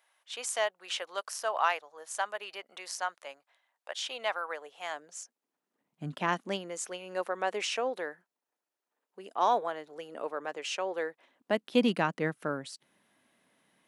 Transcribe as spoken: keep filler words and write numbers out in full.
She said we should look so idle if somebody didn't do something, but she never really hems. And Kathleen is leaning over Mother's shoulder. We all wanted to lean over Mother's shoulder, but Kitty got there first.